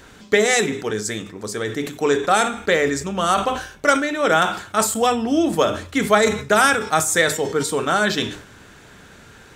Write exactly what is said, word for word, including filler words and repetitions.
Pele, por exemplo, você vai ter que coletar peles no mapa para melhorar a sua luva, que vai dar acesso ao personagem